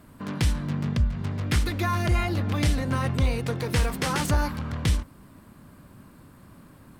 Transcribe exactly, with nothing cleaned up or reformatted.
Догорели были над ней только вера в глазах.